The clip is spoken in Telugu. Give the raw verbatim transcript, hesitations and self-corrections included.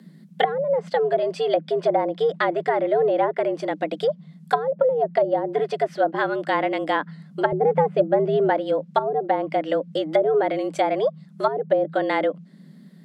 ప్రాణ నష్టం గురించి లెక్కించడానికి అధికారులు నిరాకరించినప్పటికీ కాల్పుల యొక్క యాదృచ్ఛిక స్వభావం కారణంగా భద్రతా సిబ్బంది మరియు పౌర బ్యాంకర్లు ఇద్దరూ మరణించారని వారు పేర్కొన్నారు.